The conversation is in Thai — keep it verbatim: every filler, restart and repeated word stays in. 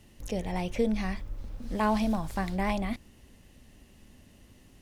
เกิดอะไรขึ้นคะเล่าให้หมอฟังได้นะ